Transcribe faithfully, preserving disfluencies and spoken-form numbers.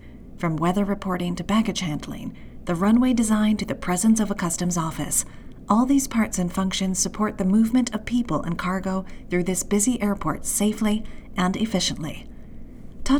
From weather reporting to baggage handling, the runway design to the presence of a customs office, all these parts and functions support the movement of people and cargo through this busy airport safely and efficiently.